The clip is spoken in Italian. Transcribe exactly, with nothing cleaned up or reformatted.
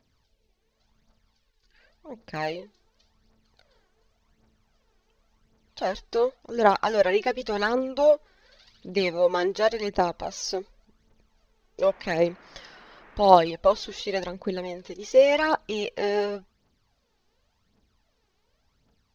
Ok, certo. Allora, allora, ricapitolando, devo mangiare le tapas. Ok, poi posso uscire tranquillamente di sera e... eh,